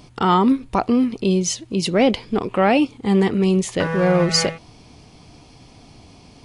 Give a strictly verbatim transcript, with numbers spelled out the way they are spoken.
arm button is, is red, not grey, and that means that we're all set.